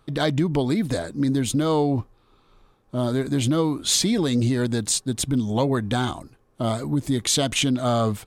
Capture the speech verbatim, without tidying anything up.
I do believe that. I mean, there's no uh, there, there's no ceiling here that's that's been lowered down, uh, with the exception of